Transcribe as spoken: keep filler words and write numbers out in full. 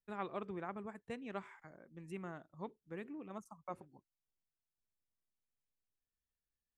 على الارض ويلعبها لواحد تاني، راح بنزيما هوب برجله لمسها وحطها في الجول.